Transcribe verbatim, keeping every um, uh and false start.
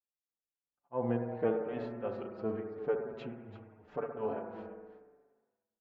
How many calories does a serving of fettuccine Alfredo have?